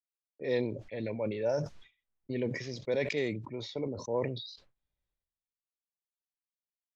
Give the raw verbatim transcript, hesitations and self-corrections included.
en, en la humanidad y lo que se espera que incluso a lo mejor